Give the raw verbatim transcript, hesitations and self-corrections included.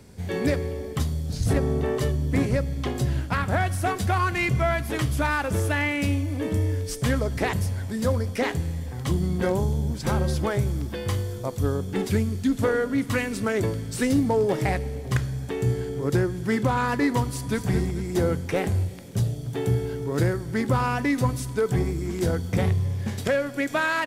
Nip, sip, be hip. I've heard some corny birds who try to sing. Still a cat's the only cat who knows how to swing. A purr between two furry friends may seem old hat, but everybody wants to be a cat. But everybody wants to be a cat. Everybody